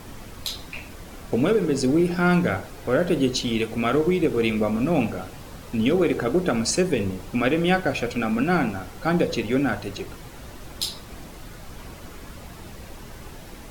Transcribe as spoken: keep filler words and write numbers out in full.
Omwebembezi w'ihanga orategekiire kumara obwire buringwa munonga ni Yoweri Kaguta Museveni kumara emyaka ashatu na munana kandi akiriyo naategeka.